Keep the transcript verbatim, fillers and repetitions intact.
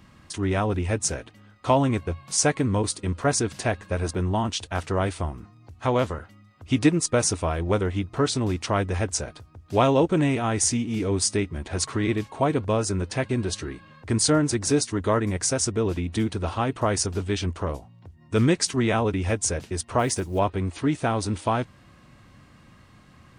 reality headset, calling it the second most impressive tech that has been launched after iPhone. However, he didn't specify whether he'd personally tried the headset. While OpenAI C E O's statement has created quite a buzz in the tech industry, concerns exist regarding accessibility due to the high price of the Vision Pro. The mixed reality headset is priced at whopping three thousand five hundred dollars.